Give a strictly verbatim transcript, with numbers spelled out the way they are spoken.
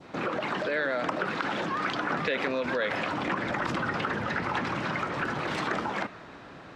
They're uh, taking a little break.